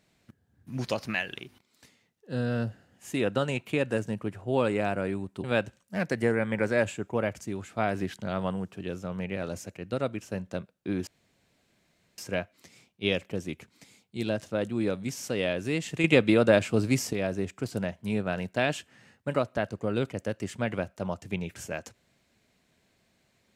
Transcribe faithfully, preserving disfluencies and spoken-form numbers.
mutat mellé. Ö, szia, Dani, kérdeznék, hogy hol jár a YouTube? Hát egyelőre még az első korrekciós fázisnál van, úgyhogy ezzel még el leszek egy darabig, szerintem őszre érkezik. Illetve egy újabb visszajelzés. Régebbi adáshoz visszajelzés, köszönet, nyilvánítás. Megadtátok a löketet, és megvettem a Twinix-et.